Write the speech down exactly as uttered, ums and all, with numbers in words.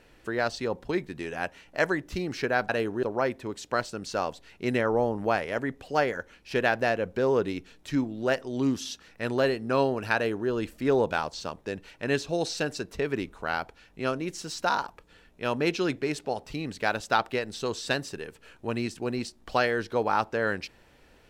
for Yasiel Puig to do that. Every team should have a real right to express themselves in their own way. Every player should have that ability to let loose and let it known how they really feel about something. And this whole sensitivity crap, you know, needs to stop. You know, Major League Baseball teams got to stop getting so sensitive when these when these players go out there and